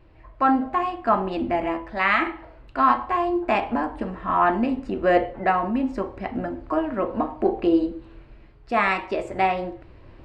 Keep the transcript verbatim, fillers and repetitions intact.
ប៉ុន្តែក៏មានតារាខ្លះក៏តែងតែបើកចំហនៃជីវិតដ៏មានសុភមង្គលរបស់ពួកគេចាជាក់ស្ដែង